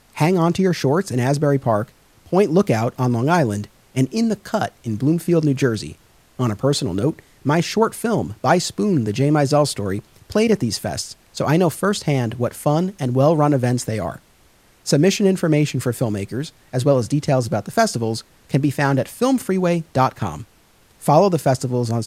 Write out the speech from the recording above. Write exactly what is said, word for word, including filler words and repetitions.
Hang on to your shorts in Asbury Park, Point Lookout on Long Island, and In the Cut in Bloomfield, New Jersey. On a personal note, my short film, By Spoon, The Jay Mizell Story, played at these fests, so I know firsthand what fun and well-run events they are. Submission information for filmmakers, as well as details about the festivals, can be found at film freeway dot com. Follow the festivals on